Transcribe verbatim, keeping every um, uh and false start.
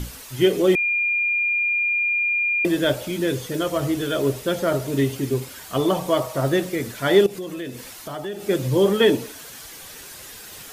যে ওই চীনের সেনাবাহিনীরা অত্যাচার করেছিল, আল্লাহ পাক তাদেরকে ঘায়েল করলেন, তাদেরকে ধরলেন,